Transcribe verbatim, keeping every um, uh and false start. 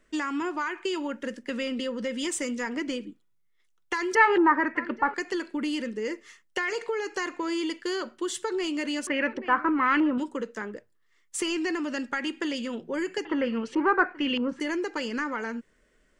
இல்லாம வாழ்க்கையை ஓட்டுறதுக்கு வேண்டிய உதவிய செஞ்சாங்க தேவி. தஞ்சாவூர் நகரத்துக்கு பக்கத்துல குடியிருந்து தளிக்குளத்தார் கோயிலுக்கு புஷ்பங்கைங்கரியம் செய்யறதுக்காக மானியமும் கொடுத்தாங்க. சேந்தன் அமுதன் படிப்புலையும் ஒழுக்கத்திலையும் சிவபக்தியிலையும் சிறந்த பையனா வளர்ந்து